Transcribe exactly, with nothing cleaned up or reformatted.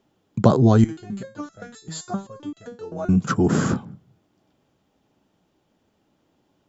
But while you can get the facts, it's tougher to get the one truth.